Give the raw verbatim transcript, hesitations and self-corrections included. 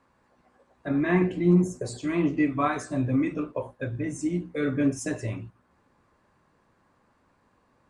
A man cleans a strange device in the middle of a busy urban setting.